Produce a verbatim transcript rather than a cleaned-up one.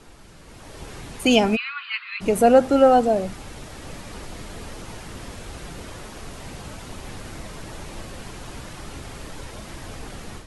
Sí, a mí me imagino que solo tú lo vas a ver.